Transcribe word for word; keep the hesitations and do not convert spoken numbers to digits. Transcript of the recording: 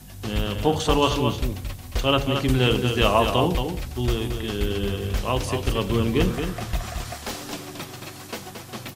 Қоқыс шаруашылығының шығаратын мекемелері бізде алтау, бұл алты секторға бөлінген.